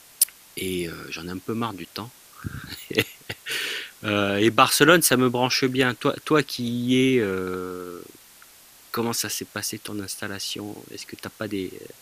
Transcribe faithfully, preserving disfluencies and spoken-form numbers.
Et euh, j'en ai un peu marre du temps. euh, et Barcelone, ça me branche bien. Toi, toi qui y es, euh, comment ça s'est passé ton installation? Est-ce que tu n'as pas des,